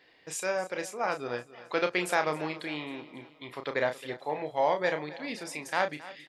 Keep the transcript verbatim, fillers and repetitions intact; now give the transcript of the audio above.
Essa pra esse lado, né. Quando eu pensava muito em em em fotografia como hobby, era muito isso, assim, sabe.